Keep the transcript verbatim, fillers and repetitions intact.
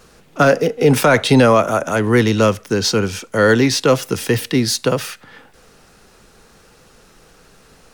Uh, in fact, you know, I, I really loved the sort of early stuff, the fifties stuff.